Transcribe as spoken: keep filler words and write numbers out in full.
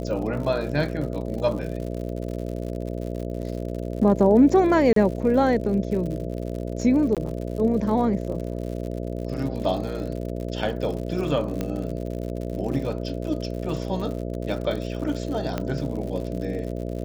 진짜 오랜만에 생각해보니까 공감되네. 맞아, 엄청나게 내가 곤란했던 기억이 지금도 나. 너무 당황했어. 그리고 나는 잘 때 엎드려 자면은 머리가 쭈뼛쭈뼛 서는? 약간 혈액순환이 안 돼서 그런 것 같은데